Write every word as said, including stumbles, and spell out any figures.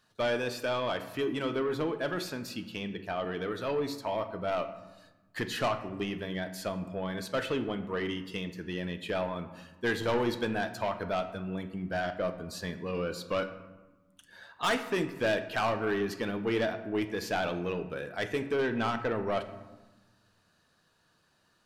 by this, though. I feel, you know, there was, ever since he came to Calgary, there was always talk about Tkachuk leaving at some point, especially when Brady came to the N H L, and there's always been that talk about them linking back up in Saint Louis. But I think that Calgary is going to wait wait this out a little bit. I think they're not going to rush